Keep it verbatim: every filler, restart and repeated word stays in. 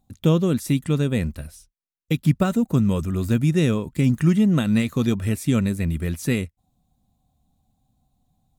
todo el ciclo de ventas. Equipado con módulos de video que incluyen manejo de objeciones de nivel C,